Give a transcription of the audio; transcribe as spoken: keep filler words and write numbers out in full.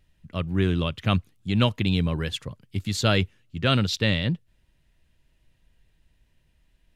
I'd really like to come. You're not getting in my restaurant. If you say, you don't understand,